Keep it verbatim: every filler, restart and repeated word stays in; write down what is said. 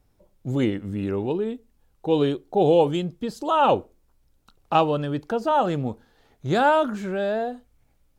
ви вірували, коли кого він післав? А вони відказали йому: як же